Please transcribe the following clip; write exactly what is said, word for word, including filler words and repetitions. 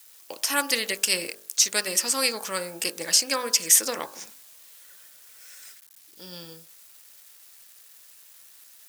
사람들이 이렇게 주변에 서성이고 그러는 게 내가 신경을 되게 쓰더라고. 음.